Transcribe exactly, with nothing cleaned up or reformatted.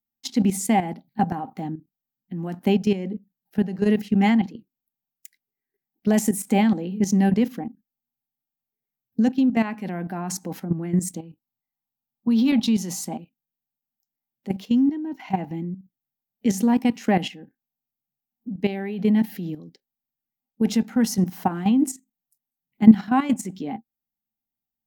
to be said about them and what they did for the good of humanity. Blessed Stanley is no different. Looking back at our gospel from Wednesday, we hear Jesus say, "The kingdom of heaven is like a treasure buried in a field, which a person finds and hides again,